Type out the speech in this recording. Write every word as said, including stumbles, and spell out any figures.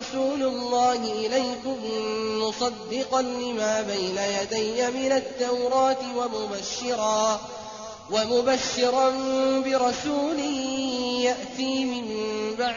رسول الله إليكم مصدقا لما بين يدي من التوراة ومبشرا, ومبشرا برسول يأتي من بعد